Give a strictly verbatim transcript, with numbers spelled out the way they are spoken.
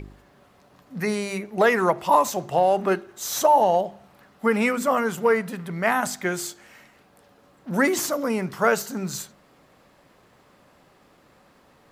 the later Apostle Paul, but Saul, when he was on his way to Damascus, recently in Preston's